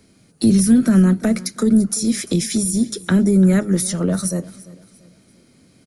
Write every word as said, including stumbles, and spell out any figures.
Ils ont un impact cognitif et physique indéniable sur leurs ados.